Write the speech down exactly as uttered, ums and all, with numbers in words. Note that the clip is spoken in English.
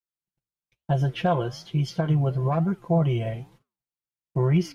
As a cellist he studied with Robert Cordier, Maurice